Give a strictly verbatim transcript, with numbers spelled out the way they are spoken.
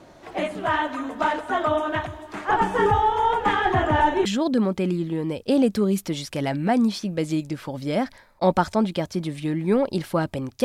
Jour de Montélimar-Lyonnais et les touristes jusqu'à la magnifique basilique de Fourvière. En partant du quartier du Vieux-Lyon, il faut à peine